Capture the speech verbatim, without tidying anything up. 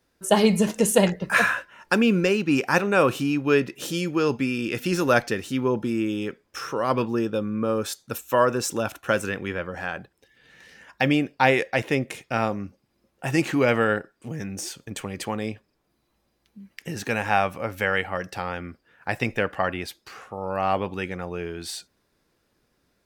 sides of the center. I mean, maybe. I don't know. He would, he will be, if he's elected, he will be probably the most, the farthest left president we've ever had. I mean, I, I think, um, I think whoever wins in twenty twenty is going to have a very hard time. I think their party is probably going to lose.